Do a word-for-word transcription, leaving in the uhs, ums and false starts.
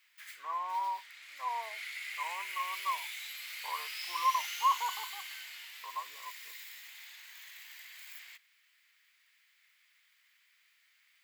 No, no, no, no, no. Por el culo no. ¿Sonó bien o qué?